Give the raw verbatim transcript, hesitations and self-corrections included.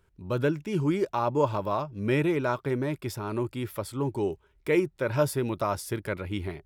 بدلتی ہوئی آب و ہوا میرے علاقے میں کسانوں کی فصلوں کو کئی طرح سے متاثر کر رہی ہیں۔